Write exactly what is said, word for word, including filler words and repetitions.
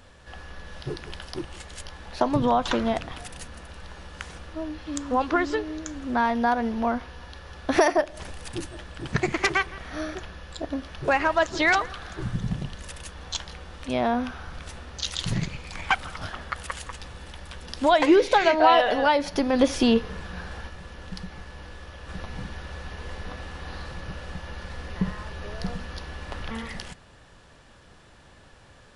Someone's watching it. One person? Nah, not anymore. Wait, how about zero? Yeah. What, you started li uh, live streaming to see?